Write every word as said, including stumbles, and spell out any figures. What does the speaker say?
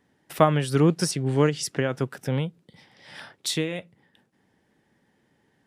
Това, между другото, си говорих и с приятелката ми, че